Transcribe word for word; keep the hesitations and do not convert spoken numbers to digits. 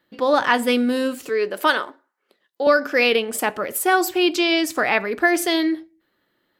people as they move through the funnel, or creating separate sales pages for every person,